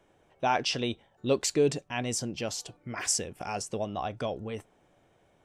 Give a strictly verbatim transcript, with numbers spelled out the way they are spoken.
that actually looks good and isn't just massive as the one that I got with